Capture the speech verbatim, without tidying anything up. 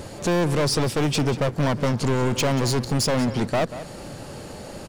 Vreau să le felicit de pe acum pentru ce am văzut cum s-au implicat.